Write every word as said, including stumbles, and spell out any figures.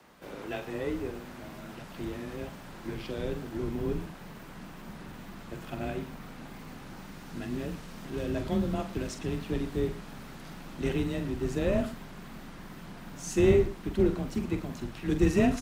euh, la veille, euh, la prière, le jeûne, l'aumône, le travail manuel. La, la grande marque de la spiritualité lérinienne du désert, c'est plutôt le cantique des cantiques. Le désert,